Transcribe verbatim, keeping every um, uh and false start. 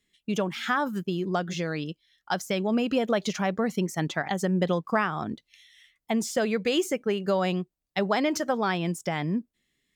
You don't have the luxury of saying, well, maybe I'd like to try a birthing center as a middle ground. And so you're basically going, I went into the lion's den.